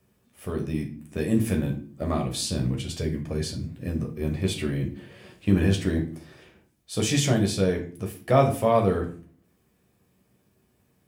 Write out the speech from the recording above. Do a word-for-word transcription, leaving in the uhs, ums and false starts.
for the the infinite amount of sin which has taken place in in, the, in history, in human history. So she's trying to say the God the Father